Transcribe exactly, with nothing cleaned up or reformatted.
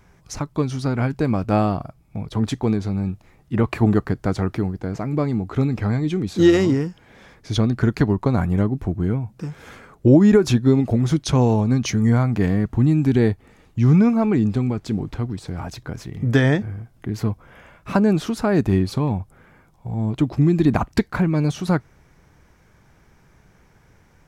사건 수사를 할 때마다 뭐 정치권에서는 이렇게 공격했다 저렇게 공격했다 쌍방이 뭐 그러는 경향이 좀 있어요. 예, 예. 그래서 저는 그렇게 볼 건 아니라고 보고요. 네. 오히려 지금 공수처는 중요한 게 본인들의 유능함을 인정받지 못하고 있어요. 아직까지. 네. 네. 그래서 하는 수사에 대해서 어, 좀 국민들이 납득할 만한 수사